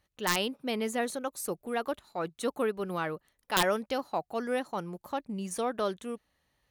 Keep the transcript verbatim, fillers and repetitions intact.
client মেনেজাৰজনক চকুৰ আগত সহ্য কৰিব নোৱাৰো কাৰণ তেওঁ সকলোৰে সন্মুখত নিজৰ দলটোৰ